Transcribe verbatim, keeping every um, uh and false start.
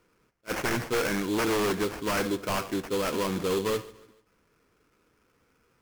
that transfer and literally just ride Lukaku till that run's over.